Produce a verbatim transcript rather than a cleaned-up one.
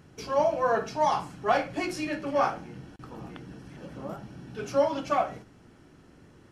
Trough or a trough, right? Pigs eat at the what? The trough or the trough?